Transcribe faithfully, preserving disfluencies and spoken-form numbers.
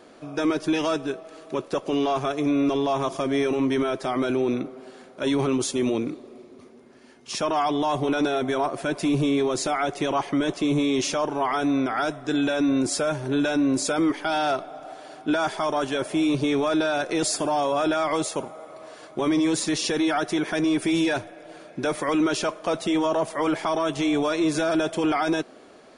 قدمت لغد، واتقوا الله إن الله خبير بما تعملون. أيها المسلمون، شرع الله لنا برأفته وسعة رحمته شرعا عدلا سهلا سمحا لا حرج فيه ولا إصر ولا عسر. ومن يسر الشريعة الحنيفية دفع المشقة ورفع الحرج وإزالة العنت.